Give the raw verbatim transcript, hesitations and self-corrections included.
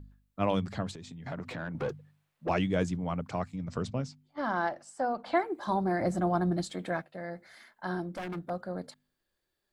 not only the conversation you had with Karen, but why you guys even wound up talking in the first place? Yeah, so Karen Palmer is an Awana Ministry Director um, down in Boca Raton.